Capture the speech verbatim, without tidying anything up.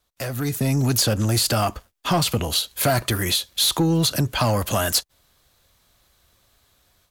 everything would suddenly stop. Hospitals, factories, schools, and power plants.